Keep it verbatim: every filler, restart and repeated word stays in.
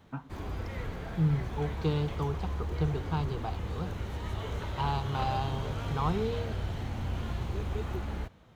Ừm, ok, tôi chắc rủ thêm được hai người bạn nữa. À mà nói